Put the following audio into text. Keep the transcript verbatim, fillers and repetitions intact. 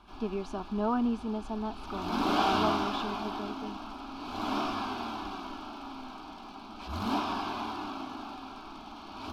Give yourself no uneasiness on that score. Alone assured her gravely.